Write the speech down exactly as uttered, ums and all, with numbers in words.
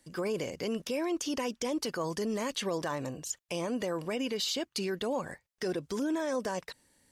graded and guaranteed identical to natural diamonds. And they're ready to ship to your door. Go to Blue Nile dot com.